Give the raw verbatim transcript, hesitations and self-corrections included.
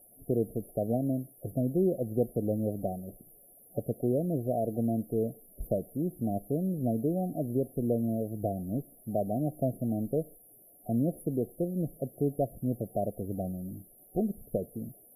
który przedstawiamy, znajduje odzwierciedlenie w danych. Oczekujemy, że argumenty przeciw naszym znajdują odzwierciedlenie w danych, badaniach konsumentów, a nie w subiektywnych odczuciach niepopartych danymi. Punkt trzeci.